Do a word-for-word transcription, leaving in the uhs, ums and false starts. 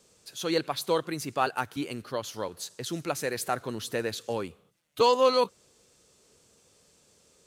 Soy el pastor principal aquí en Crossroads. Es un placer estar con ustedes hoy. Todo lo